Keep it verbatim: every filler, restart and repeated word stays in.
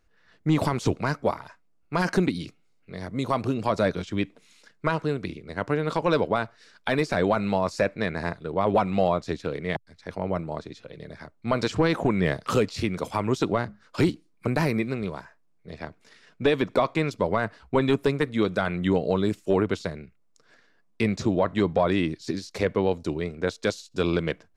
มีความสุขมากกว่ามากขึ้นไปอีกนะครับมีความพึงพอใจกับชีวิตมากขึ้นไปอีกนะครับเพราะฉะนั้นเขาก็เลยบอกว่าไอ้นิสัย one more set เนี่ยนะฮะหรือว่า one more เฉยๆเนี่ยใช้คำว่า one more เฉยๆเนี่ยนะครับมันจะช่วยให้คุณเนี่ยเคยชินกับความรู้สึกว่าเฮ้ยมันได้นิดนึงนี่หว่านะครับเดวิดก็อกกินส์บอกว่า when you think that you are done you are only forty percent into what your body is capable of doing that's just the limit